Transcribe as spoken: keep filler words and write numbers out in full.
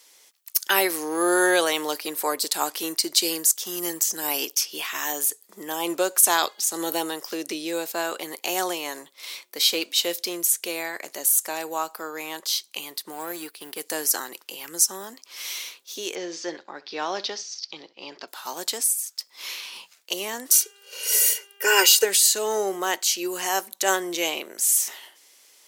I really am looking forward to talking to James Keenan tonight. He has nine books out. Some of them include The U F O and Alien, The Shape-Shifting Scare at the Skywalker Ranch, and more. You can get those on Amazon. He is an archaeologist and an anthropologist. And, gosh, there's so much you have done, James.